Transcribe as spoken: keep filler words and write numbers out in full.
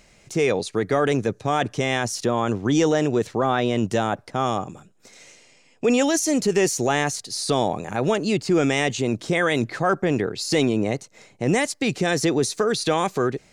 Details regarding the podcast on reelin with ryan dot com. When you listen to this last song, I want you to imagine Karen Carpenter singing it, and that's because it was first offered